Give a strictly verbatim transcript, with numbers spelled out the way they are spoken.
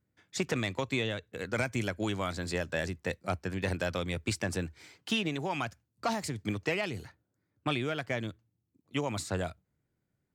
Sitten menen kotiin ja rätillä kuivaan sen sieltä ja sitten ajattelin, että miten tämä toimii ja pistän sen kiinni, niin huomaan, että kahdeksankymmentä minuuttia jäljellä. Mä olin yöllä käynyt juomassa ja